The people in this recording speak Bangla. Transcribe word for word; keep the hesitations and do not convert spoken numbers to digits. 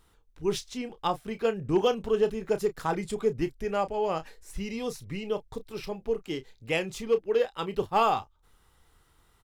পশ্চিম আফ্রিকান ডোগন প্রজাতির কাছে খালি চোখে দেখতে না পাওয়া সিরিয়ুস বি নক্ষত্র সম্পর্কে জ্ঞান ছিল পড়ে আমি তো হাঁ।